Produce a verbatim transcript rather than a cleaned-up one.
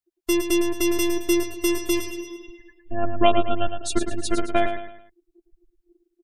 Rather than insert, insert effect.